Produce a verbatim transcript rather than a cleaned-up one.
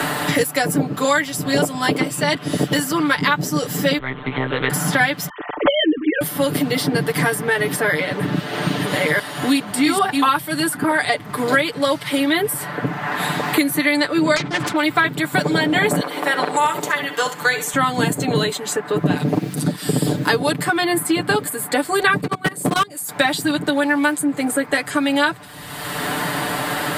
It's got some gorgeous wheels, and like I said, this is one of my absolute favorite because of its stripes and the beautiful condition that the cosmetics are in. There. We do offer this car at great low payments, considering that we work with twenty-five different lenders and have had a long time to build great, strong, lasting relationships with them. I would come in and see it though, because it's definitely not going to last long, especially with the winter months and things like that coming up.